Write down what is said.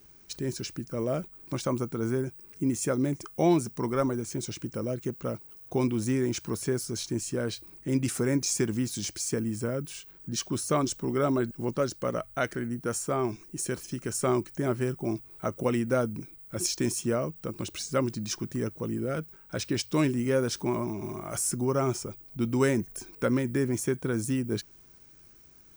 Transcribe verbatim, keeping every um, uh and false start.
assistência hospitalar. Nós estamos a trazer inicialmente onze programas de assistência hospitalar, que é para conduzirem os processos assistenciais em diferentes serviços especializados. Discussão dos programas voltados para a acreditação e certificação, que tem a ver com a qualidade assistencial. Portanto, nós precisamos de discutir a qualidade. As questões ligadas com a segurança do doente também devem ser trazidas.